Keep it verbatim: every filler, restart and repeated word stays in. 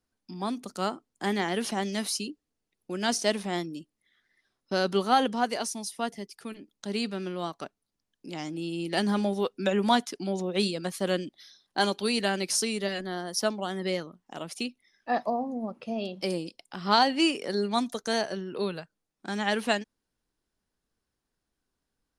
منطقة أنا أعرفها عن نفسي والناس تعرفها عني، فبالغالب هذه أصلا صفاتها تكون قريبة من الواقع، يعني لأنها موضوع معلومات موضوعية. مثلا أنا طويلة، أنا قصيرة، أنا سمرة، أنا بيضة، عرفتي؟ أوه أوكي. إيه، هذه المنطقة الأولى أنا أعرفها عن